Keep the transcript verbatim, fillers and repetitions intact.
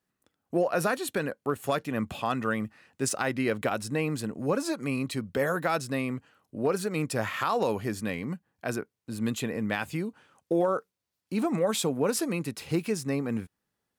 Well, as I've just been reflecting and pondering this idea of God's names and what does it mean to bear God's name? What does it mean to hallow his name, as it is mentioned in Matthew? Or even more so, what does it mean to take his name and